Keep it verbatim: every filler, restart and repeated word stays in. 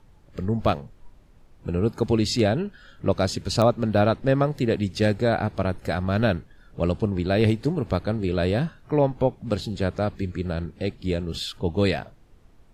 penumpang. Menurut kepolisian, lokasi pesawat mendarat memang tidak dijaga aparat keamanan, walaupun wilayah itu merupakan wilayah kelompok bersenjata pimpinan Egyanus Kogoya.